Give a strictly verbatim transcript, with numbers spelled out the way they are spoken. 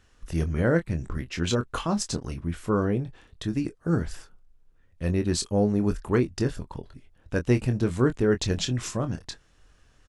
The American preachers are constantly referring to the earth, and it is only with great difficulty that they can divert their attention from it.